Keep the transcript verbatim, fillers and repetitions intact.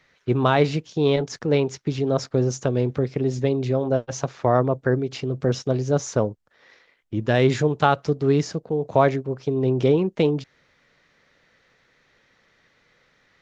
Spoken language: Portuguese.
E mais de quinhentos clientes pedindo as coisas também, porque eles vendiam dessa forma, permitindo personalização. E daí juntar tudo isso com um código que ninguém entende